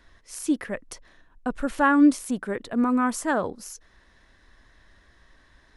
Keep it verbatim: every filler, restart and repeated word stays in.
secret, a profound secret among ourselves.